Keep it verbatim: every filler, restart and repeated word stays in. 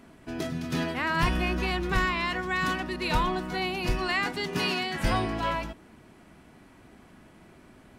Now I can't get my head around it, but the only thing left in me is hope. I